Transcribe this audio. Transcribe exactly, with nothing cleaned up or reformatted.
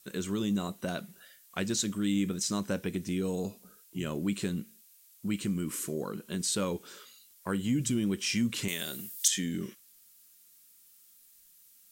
is really not that. I disagree, but it's not that big a deal. You know, we can we can move forward. And so, are you doing what you can to